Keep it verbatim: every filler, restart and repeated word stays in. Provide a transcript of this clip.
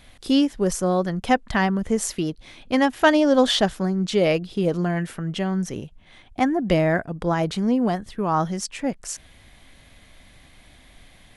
Keith whistled and kept time with his feet in a funny little shuffling jig he had learned from Jonesy, and the bear obligingly went through all his tricks.